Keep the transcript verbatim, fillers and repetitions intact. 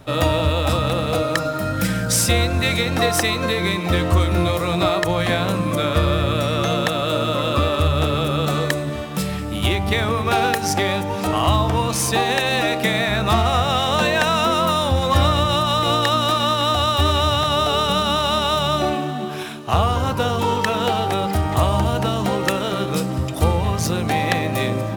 Sen degende sen degende ko'm nuruna boyandim. Ekevimizga avuz ekan ayavlan. Adaldı, adaldı qo'zi meni